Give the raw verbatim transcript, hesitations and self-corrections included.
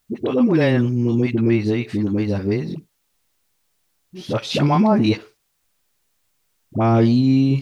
E toda mulher no meio do mês aí, fim do mês às vezes, só se chama Maria. Aí